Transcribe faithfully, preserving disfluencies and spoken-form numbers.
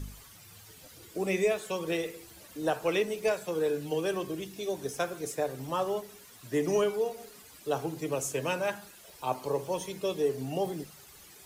una idea sobre la polémica sobre el modelo turístico que sabe que se ha armado de nuevo las últimas semanas a propósito de movilidad.